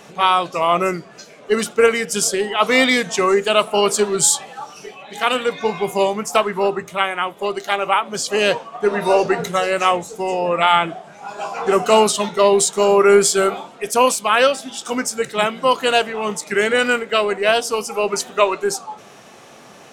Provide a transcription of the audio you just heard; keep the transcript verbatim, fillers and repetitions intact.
piled on, and it was brilliant to see. I really enjoyed it. I thought it was the kind of Liverpool performance that we've all been crying out for, the kind of atmosphere that we've all been crying out for, and you know, goals from goal scorers. Um, it's all smiles. We just come into the Glen book and everyone's grinning and going, yeah, sort of almost forgot what this